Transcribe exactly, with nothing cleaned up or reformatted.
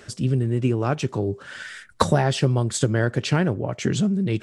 Even an ideological clash amongst America-China watchers on the nature